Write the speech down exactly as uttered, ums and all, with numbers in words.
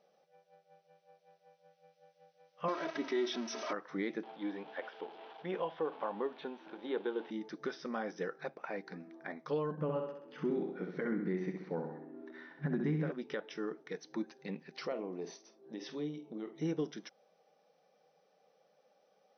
Our applications are created using Expo. We offer our merchants the ability to customize their app icon and color palette through a very basic form. And the data we capture gets put in a Trello list. This way we're able to